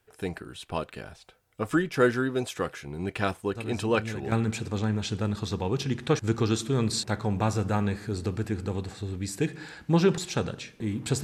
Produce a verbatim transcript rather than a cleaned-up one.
Thinkers Podcast. A free treasury of instruction in the Catholic intellectual. Legalnym przetwarzaniem naszych danych osobowych, czyli ktoś wykorzystując taką bazę danych zdobytych dowodów osobistych może ją sprzedać i przez